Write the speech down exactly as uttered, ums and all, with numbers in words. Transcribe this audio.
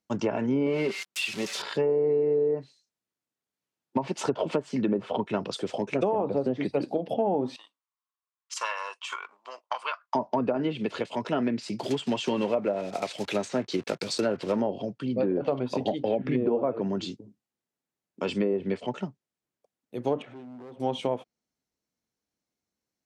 En dernier, je mettrais mais en fait, ce serait trop facile de mettre Franklin parce que Franklin, c'est un Non, ça personnage que se ça se tu comprend aussi. ça tu bon, en vrai, en en dernier, je mettrais Franklin, même si grosse mention honorable à à Franklin cinq qui est un personnage vraiment rempli Ouais, de attends, mais c'est rem qui que tu rempli mets, d'aura, heu, comme on du dit. coup? Bah, je mets je mets Franklin. Et pourquoi tu fais une grosse mention à